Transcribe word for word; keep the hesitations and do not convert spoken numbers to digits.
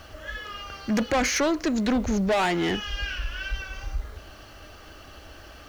Да пошел ты вдруг в бане.